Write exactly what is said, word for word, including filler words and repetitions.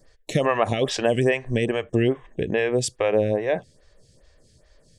camera in my house and everything made him a brew. Bit nervous, but uh, yeah.